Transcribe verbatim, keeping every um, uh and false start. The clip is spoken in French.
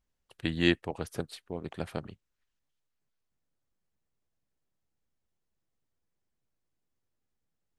payer pour rester un petit peu avec la famille.